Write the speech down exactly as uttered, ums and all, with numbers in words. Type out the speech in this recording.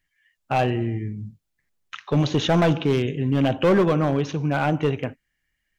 al ¿cómo se llama el que, el neonatólogo? No, ese es una antes de que,